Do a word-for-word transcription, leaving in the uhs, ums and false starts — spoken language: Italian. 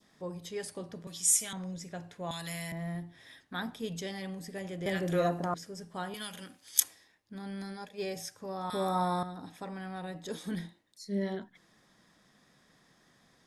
Pochi- cioè io ascolto pochissima musica attuale, ma anche i generi musicali della trap, queste cose qua, io non, non- non riesco a, a farmene una ragione. Sì.